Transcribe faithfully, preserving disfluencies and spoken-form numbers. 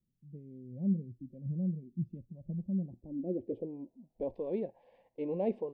de Android, si tienes un Android, y si no estás buscando en las pantallas, que son peor todavía, en un iPhone